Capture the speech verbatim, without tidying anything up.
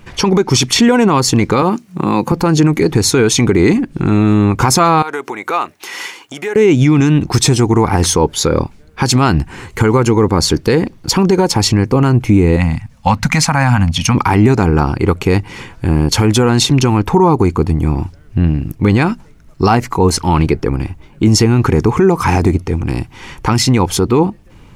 천구백구십칠 년에 나왔으니까 어, 컷한 지는 꽤 됐어요, 싱글이. 음, 가사를 보니까 이별의 이유는 구체적으로 알 수 없어요. 하지만 결과적으로 봤을 때 상대가 자신을 떠난 뒤에 어떻게 살아야 하는지 좀 알려달라, 이렇게 에, 절절한 심정을 토로하고 있거든요. 음, 왜냐? Life goes on이기 때문에, 인생은 그래도 흘러가야 되기 때문에 당신이 없어도